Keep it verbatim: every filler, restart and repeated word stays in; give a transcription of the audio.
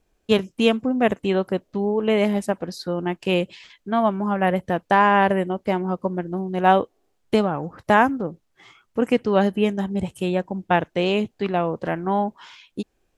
Y el tiempo invertido que tú le dejas a esa persona que no vamos a hablar esta tarde, no que vamos a comernos un helado, te va gustando. Porque tú vas viendo, "Ah, mira, es que ella comparte esto y la otra no".